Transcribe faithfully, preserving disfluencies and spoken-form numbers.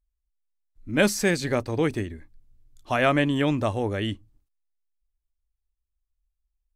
メッセージが届いている。早めに読んだ方がいい。